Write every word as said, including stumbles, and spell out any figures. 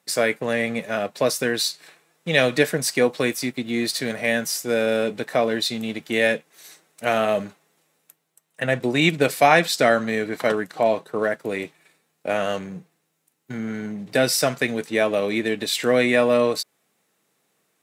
cycling. Uh, plus there's, you know, different skill plates you could use to enhance the, the colors you need to get. Um, and I believe the five-star move, if I recall correctly, um, does something with yellow. Either destroy yellow,